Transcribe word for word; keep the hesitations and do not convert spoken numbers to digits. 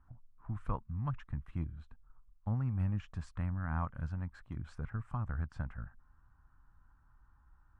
who felt much confused, only managed to stammer out as an excuse that her father had sent her.